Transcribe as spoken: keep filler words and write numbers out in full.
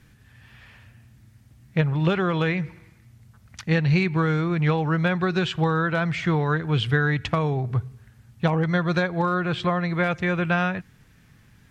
And literally, in Hebrew, and you'll remember this word, I'm sure, it was very tob. Y'all remember that word us learning about the other night?